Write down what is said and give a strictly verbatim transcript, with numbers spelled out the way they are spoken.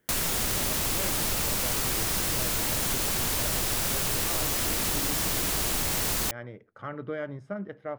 Yani karnı doyan insan etrafı